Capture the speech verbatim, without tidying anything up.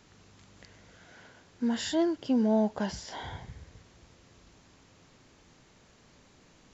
машинки мокас